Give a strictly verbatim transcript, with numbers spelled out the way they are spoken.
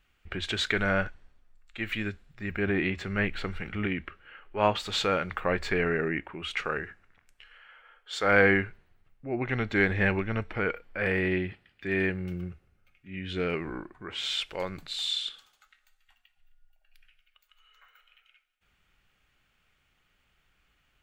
is just going to give you the, the ability to make something loop whilst a certain criteria equals true. So what we're going to do in here, we're going to put a dim user response